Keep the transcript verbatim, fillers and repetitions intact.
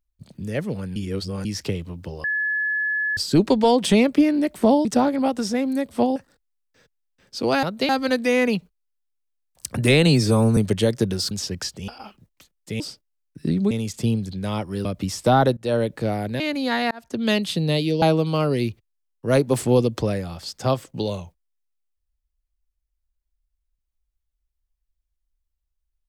everyone knows he's capable of. Super Bowl champion Nick Foles? You talking about the same Nick Foles? So what happened to Danny? Danny's only projected to sixteen. Uh, Danny's team did not really up. He started Derek Carr. Now, Danny, I have to mention that you Kyler Murray right before the playoffs. Tough blow.